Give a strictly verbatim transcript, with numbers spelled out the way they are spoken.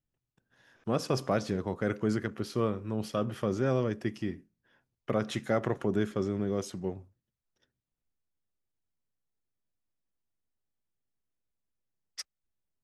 Mas faz parte, né? Qualquer coisa que a pessoa não sabe fazer, ela vai ter que praticar para poder fazer um negócio bom.